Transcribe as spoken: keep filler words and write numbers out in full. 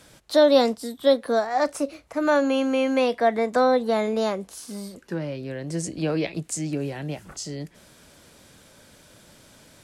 这两只最可爱，而且他们明明每个人都养两只。对，有人就是有养一只，有养两只。